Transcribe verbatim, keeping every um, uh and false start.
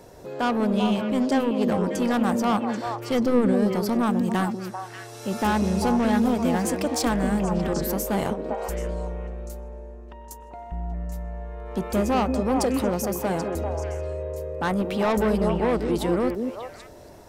그러다 보니 펜 자국이 너무 티가 나서 섀도우를 더 선호합니다. 일단 눈썹 모양을 대강 스케치하는 용도로 썼어요. 밑에서 두 번째 컬러 썼어요. 많이 비어 보이는 곳 위주로